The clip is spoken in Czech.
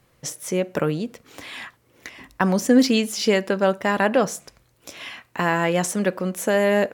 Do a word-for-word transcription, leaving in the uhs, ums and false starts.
si je projít. A musím říct, že je to velká radost. A já jsem dokonce